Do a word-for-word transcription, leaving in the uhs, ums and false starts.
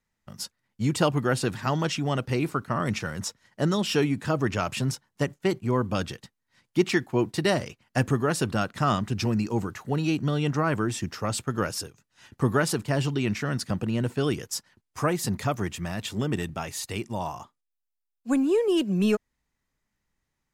You tell Progressive how much you want to pay for car insurance, and they'll show you coverage options that fit your budget. Get your quote today at Progressive dot com to join the over twenty-eight million drivers who trust Progressive. Progressive Casualty Insurance Company and Affiliates. Price and coverage match limited by state law. When you need meal...